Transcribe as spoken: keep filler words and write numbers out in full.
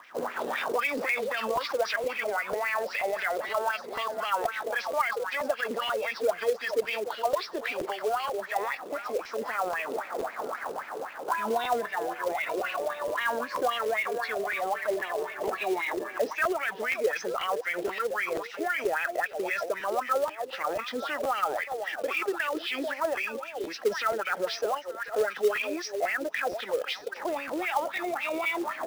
Customers.